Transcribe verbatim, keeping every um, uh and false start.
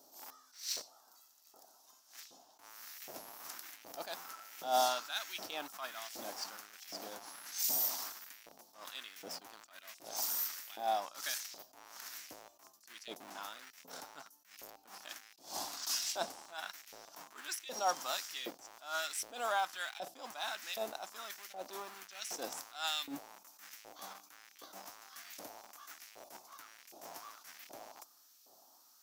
Okay. Uh, that we can fight off next turn, which is good. Well, any of this we can fight off next turn. Wow, okay. So we take nine? Okay. We're just getting our butt kicked. Uh, Spinneraptor, I feel bad, man. I feel like we're not doing you justice. Um...